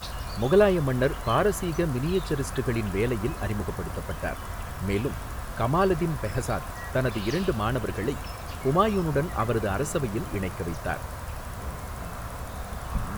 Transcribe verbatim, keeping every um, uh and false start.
முகலாய மன்னர் பாரசீக மினியேச்சரிஸ்டுகளின் வேலையில் அறிமுகப்படுத்தப்பட்டார், மேலும் கமாலெடின் பெஹ்சாத் தனது இரண்டு மாணவர்களை ஹுமாயூனுடன் அவரது அரசவையில் இணைக்க வைத்தார்.